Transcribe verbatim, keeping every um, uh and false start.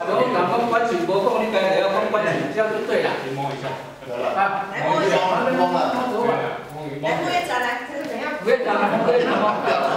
然后赶快关紧，无讲你该来要关紧，这样就对了。你摸一下，得了。啊，摸一下，摸了，摸了。来，摸一下来，这是怎样？不要打，不要打。